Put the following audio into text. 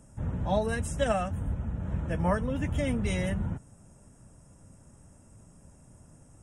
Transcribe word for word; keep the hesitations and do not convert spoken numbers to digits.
all that stuff that Martin Luther King did